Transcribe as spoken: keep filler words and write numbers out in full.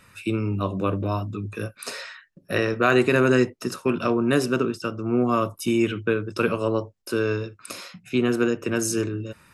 عارفين أخبار بعض وكده. آه، بعد كده بدأت تدخل، أو الناس بدأوا يستخدموها كتير ب- بطريقة غلط. آه، في ناس بدأت تنزل